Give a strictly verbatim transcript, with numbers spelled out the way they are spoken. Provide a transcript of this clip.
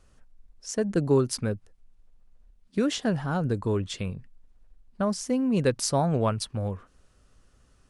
Said the goldsmith, "You shall have the gold chain. Now sing me that song once more."